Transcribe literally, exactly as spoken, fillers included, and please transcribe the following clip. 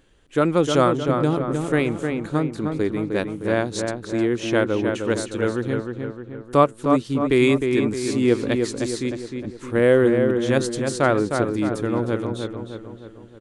Jean Valjean could not refrain from contemplating that vast, clear shadow which rested over him. Thoughtfully he bathed in the sea of ecstasy and prayer in the majestic silence of the eternal heavens.